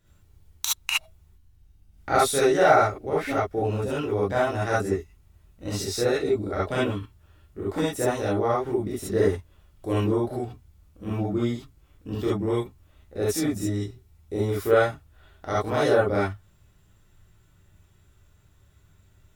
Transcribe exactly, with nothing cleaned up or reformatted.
Asɔeɛ a wɔhwɛ apɔmuden wɔ Ghana ha dze nhyehyɛe egu akwan mu reko etia nyarewa ahorow bi te dɛ kɔndoku, mbubui, ntoburo, etsiwdzi, enyifura, akomayarba,